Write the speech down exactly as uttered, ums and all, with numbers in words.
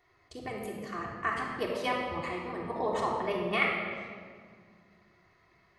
ที่เป็นสินค้าอ่ะถ้าเปรียบเทียบของไทยก็เหมือนพวกโอท็อปอะไรอย่างเงี้ย